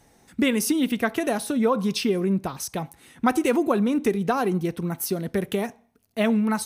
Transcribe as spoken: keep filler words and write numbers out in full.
Bene, significa che adesso io ho dieci euro in tasca, ma ti devo ugualmente ridare indietro un'azione perché è una